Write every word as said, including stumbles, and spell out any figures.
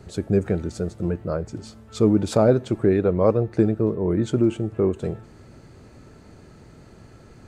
significantly since the mid nineties. So we decided to create a modern clinical O A E solution boasting